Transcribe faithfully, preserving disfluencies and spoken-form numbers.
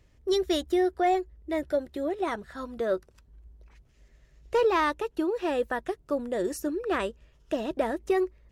nhưng vì chưa quen nên công chúa làm không được. Thế là các chú hề và các cung nữ xúm lại, kẻ đỡ chân,